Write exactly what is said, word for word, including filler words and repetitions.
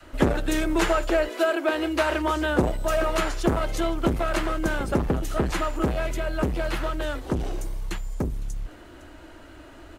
Gördüğüm bu paketler benim dermanım. Hoppa yavaşça açıldı fermanım. Sakın kaçma buraya gel lan kezbanım.